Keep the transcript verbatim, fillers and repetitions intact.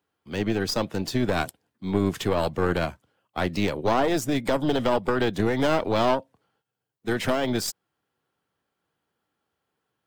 Maybe there's something to that move to Alberta idea. Why is the government of Alberta doing that? Well, they're trying to